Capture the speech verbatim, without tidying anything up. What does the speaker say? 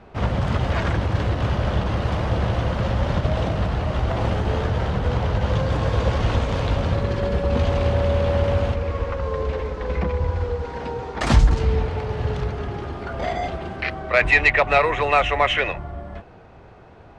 Противник обнаружил нашу машину.